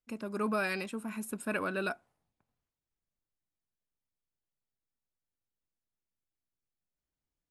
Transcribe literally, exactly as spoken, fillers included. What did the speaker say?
كتجربة يعني اشوف احس بفرق ولا لا.